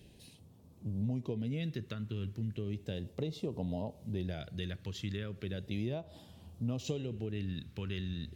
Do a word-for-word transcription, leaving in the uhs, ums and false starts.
muy conveniente, tanto desde el punto de vista del precio como de la, de la posibilidad de operatividad, no solo por el, por el